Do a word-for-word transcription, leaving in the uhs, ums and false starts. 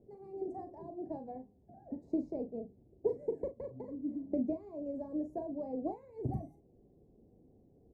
The Hang and Tuck album cover. She's shaking. The gang is on the subway. Where is that